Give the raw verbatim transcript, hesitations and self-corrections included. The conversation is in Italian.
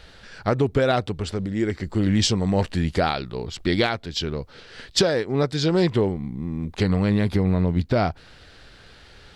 adoperato per stabilire che quelli lì sono morti di caldo? Spiegatecelo. C'è un atteggiamento che non è neanche una novità